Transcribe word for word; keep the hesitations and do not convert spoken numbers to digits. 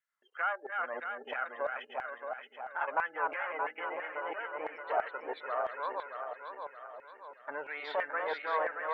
I remind you again in the beginning of the steps of this process. And as we said,